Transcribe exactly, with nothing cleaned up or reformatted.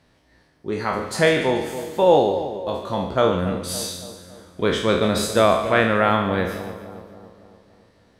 we have a table full of components which we're going to start playing around with.